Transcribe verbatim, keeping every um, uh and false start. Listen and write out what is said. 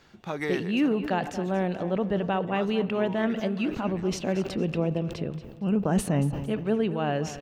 That you got to learn a little bit about why we adore them, and you probably started to adore them too. What a blessing. It really was.